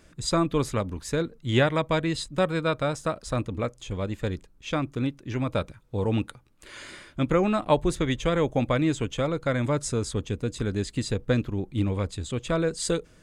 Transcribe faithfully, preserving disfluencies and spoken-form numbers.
S-a întors la Bruxelles, iar la Paris, dar de data asta s-a întâmplat ceva diferit și a întâlnit jumătatea, o româncă. Împreună au pus pe picioare o companie socială care învață societățile deschise pentru inovație sociale să